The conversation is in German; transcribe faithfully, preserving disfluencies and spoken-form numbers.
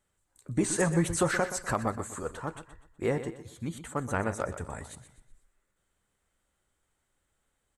Bis er mich zur Schatzkammer geführt hat, werde ich nicht von seiner Seite weichen.